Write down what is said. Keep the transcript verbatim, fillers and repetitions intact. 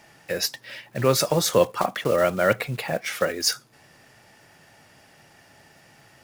and was also a popular American catchphrase.